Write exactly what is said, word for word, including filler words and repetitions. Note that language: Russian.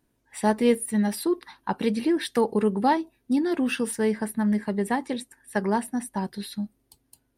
Соответственно, Суд определил, что Уругвай не нарушил своих основных обязательств согласно статусу.